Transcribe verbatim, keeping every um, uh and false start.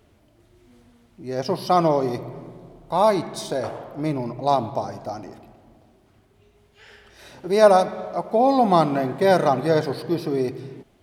Jeesus sanoi, kaitse minun lampaitani. Vielä kolmannen kerran Jeesus kysyi,